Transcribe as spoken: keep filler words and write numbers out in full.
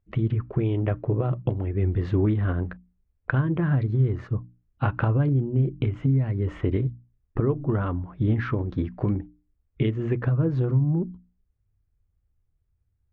tirikwenda kuba omwebembezi w'eihanga kandi ahari ezo akaba aine ezi yayesire poroguramu y'enshonga ikumi. Ezi zikaba zirimu